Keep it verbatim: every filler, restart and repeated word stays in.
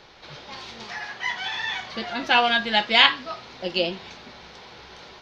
Sweet ang sawa ng tilapia. Okay.